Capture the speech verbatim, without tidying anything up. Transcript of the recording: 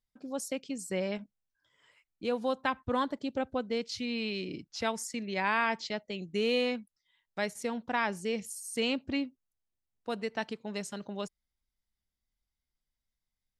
que você quiser. E eu vou estar pronta aqui para poder te, te auxiliar, te atender. Vai ser um prazer sempre poder estar aqui conversando com você.